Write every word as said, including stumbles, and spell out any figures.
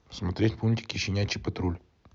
смотреть мультики щенячий патруль